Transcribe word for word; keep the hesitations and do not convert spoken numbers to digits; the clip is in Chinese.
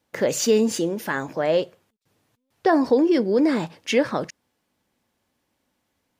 可先行返回。段红玉无奈，只好